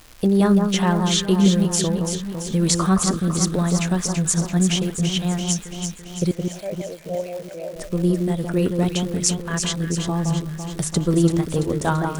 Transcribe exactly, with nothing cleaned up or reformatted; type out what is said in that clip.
In young, childish, ignorant souls, there is constantly this blind trust in some unshapen chance. It is to believe that a great wretchedness will actually befall them, as to believe that they will die.